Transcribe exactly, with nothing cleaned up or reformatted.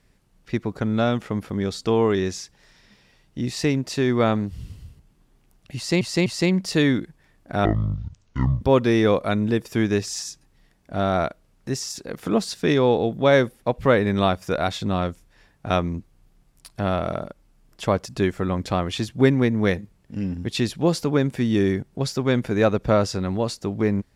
people can learn from from your story is you seem to um, you seem seem seem to um, embody or and live through this uh, this philosophy or, or way of operating in life that Ash and I have um, uh, tried to do for a long time, which is win-win-win. Mm. Which is, what's the win for you? What's the win for the other person? And what's the win